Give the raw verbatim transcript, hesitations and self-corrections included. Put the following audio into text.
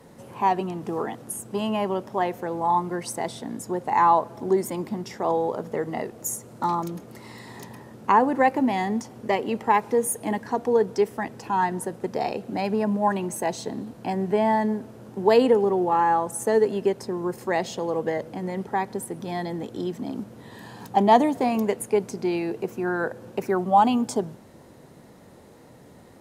having endurance, being able to play for longer sessions without losing control of their notes. Um, I would recommend that you practice in a couple of different times of the day, maybe a morning session, and then wait a little while so that you get to refresh a little bit, and then practice again in the evening. Another thing that's good to do if you're if you're wanting to